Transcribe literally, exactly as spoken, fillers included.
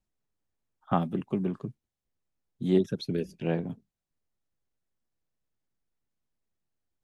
हाँ बिल्कुल बिल्कुल, ये सबसे बेस्ट रहेगा।